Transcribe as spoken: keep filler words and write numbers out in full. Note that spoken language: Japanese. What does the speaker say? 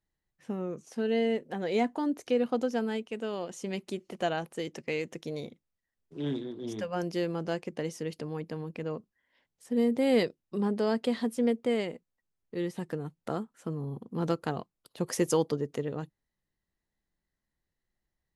そう、それ、あの、エアコンつけるほどじゃないけど、締め切ってたら暑いとかいう時に、うんうんう一ん。晩中窓開けたりする人も多いと思うけど、それで窓開け始めてうるさくなった。その窓から直接音出てるわ